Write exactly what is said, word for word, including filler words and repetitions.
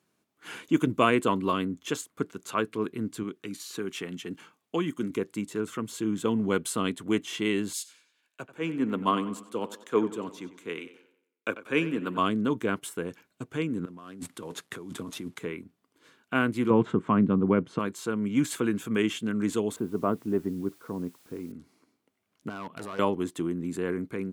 You can buy it online, just put the title into a search engine, or you can get details from Sue's own website, which is a pain in the mind dot co dot uk. A pain in the mind, no gaps there, a pain in the mind dot co dot uk. And you'll also find on the website some useful information and resources about living with chronic pain. Now, as I always do in these airing pain